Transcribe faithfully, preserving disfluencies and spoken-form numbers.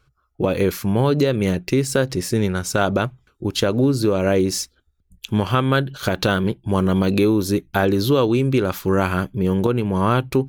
wa elfu moja mia tisa tisini na saba, uchaguzi wa rais, Mohammad Khatami, mwanamageuzi, alizua wimbi la furaha miongoni mwa watu